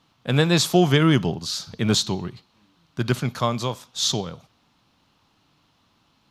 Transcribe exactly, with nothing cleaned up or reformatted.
And then there's four variables in the story, the different kinds of soil.